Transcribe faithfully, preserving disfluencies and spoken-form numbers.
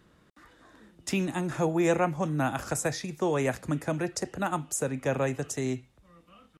Ti'n anghywir am hwnna achos es i ddoe ac mae'n cymryd tipyn o amser i gyrraedd y tŷ.